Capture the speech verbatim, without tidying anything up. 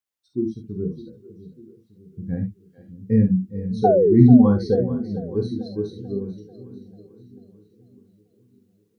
exclusive to real estate. Okay? And and so the reason why I say this is this is really